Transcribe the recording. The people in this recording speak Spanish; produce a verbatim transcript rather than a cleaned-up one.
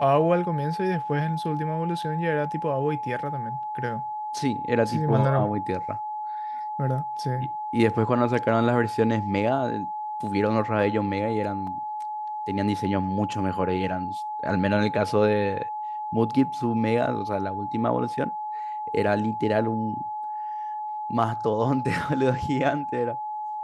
agua al comienzo y después en su última evolución ya era tipo agua y tierra también, creo. Sí, era Sí, sí, tipo agua y mandaron, tierra. ¿verdad? Sí. Y, y después cuando sacaron las versiones Mega, eh, tuvieron los rayos Mega y eran, tenían diseños mucho mejores y eran, al menos en el caso de Mudkip, su Mega, o sea, la última evolución, era literal un mastodonte, boludo, gigante era.